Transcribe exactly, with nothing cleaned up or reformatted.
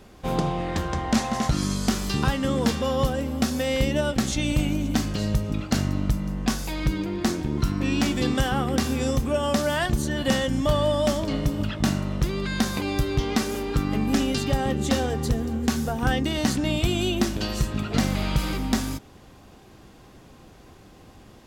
I know a boy made of cheese. Leave him out, he'll grow rancid and mold. And he's got gelatin behind his knees.